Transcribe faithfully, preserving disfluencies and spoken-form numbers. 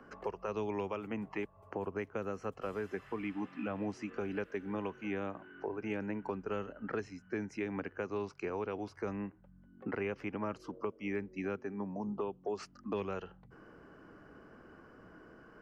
Exportado globalmente por décadas a través de Hollywood, la música y la tecnología podrían encontrar resistencia en mercados que ahora buscan reafirmar su propia identidad en un mundo post-dólar.